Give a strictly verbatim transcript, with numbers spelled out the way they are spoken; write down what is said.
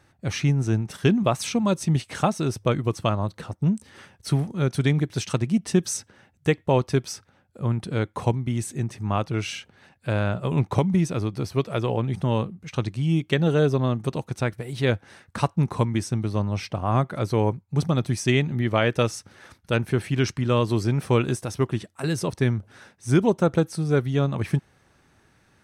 erschienen sind, drin, was schon mal ziemlich krass ist bei über zweihundert Karten. Zu, äh, zudem gibt es Strategietipps, Deckbautipps und äh, Kombis in thematisch äh, und Kombis, also das wird also auch nicht nur Strategie generell, sondern wird auch gezeigt, welche Kartenkombis sind besonders stark. Also muss man natürlich sehen, inwieweit das dann für viele Spieler so sinnvoll ist, das wirklich alles auf dem Silbertablett zu servieren. Aber ich finde